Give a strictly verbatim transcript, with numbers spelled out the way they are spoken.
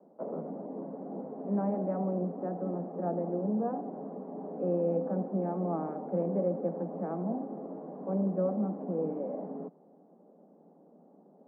Noi abbiamo iniziato una strada lunga e continuiamo a credere che facciamo ogni giorno che